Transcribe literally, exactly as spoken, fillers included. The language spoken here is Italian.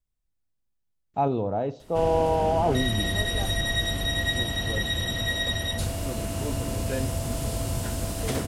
Allora, e sto a undici. Ok.